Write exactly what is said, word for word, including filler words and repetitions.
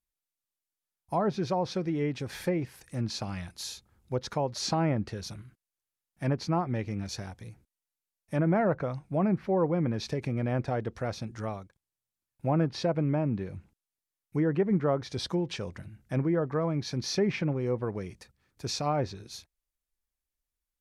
Ours is also the age of faith in science, what's called scientism, and it's not making us happy. In America, one in four women is taking an antidepressant drug. One in seven men do. We are giving drugs to school children, and we are growing sensationally overweight, to sizes.